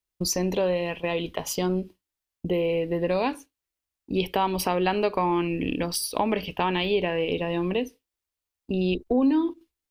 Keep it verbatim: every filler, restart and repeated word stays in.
un centro de rehabilitación de, de drogas, y estábamos hablando con los hombres que estaban ahí, era de, era de hombres, y uno